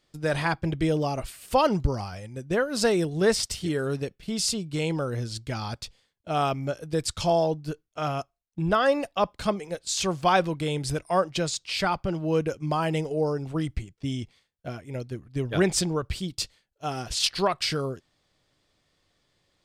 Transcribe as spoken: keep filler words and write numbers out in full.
that happen to be a lot of fun, Brian. There is a list here that P C Gamer has got um, that's called uh, nine upcoming survival games that aren't just chopping wood, mining ore, and repeat. The uh, you know the the yep. rinse and repeat uh, structure.